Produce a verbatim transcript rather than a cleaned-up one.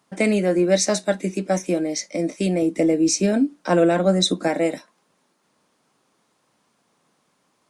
Ha tenido diversas participaciones en cine y televisión a lo largo de su carrera.